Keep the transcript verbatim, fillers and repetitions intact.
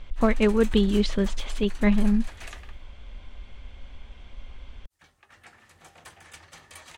for it would be useless to seek for him.